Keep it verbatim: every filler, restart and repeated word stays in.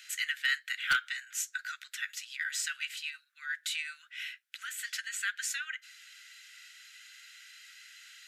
It's an event that happens a couple times a year. So if you were to listen to this episode